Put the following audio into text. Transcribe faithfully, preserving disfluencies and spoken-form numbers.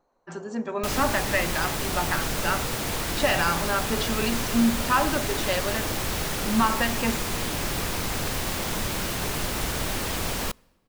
Ad esempio quando sono andata a Creta in vacanza c'era una piacevoliss- un caldo piacevole, ma perché